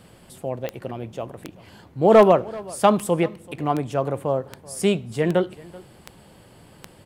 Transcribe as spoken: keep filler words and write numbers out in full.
for the economic geography. Moreover, some Soviet economic geographer seek general